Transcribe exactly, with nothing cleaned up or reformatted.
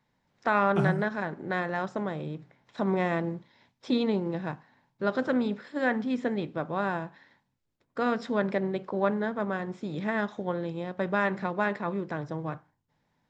ตอนนั้นนะอ่าคะนานแล้วสมัยทำงานที่หนึ่งอะค่ะแล้วก็จะมีเพื่อนที่สนิทแบบว่าก็ชวนกันในกวนนะประมาณสี่ห้าคนอะไรเงี้ยไปบ้านเขาบ้านเขาอยู่ต่างจังหวัด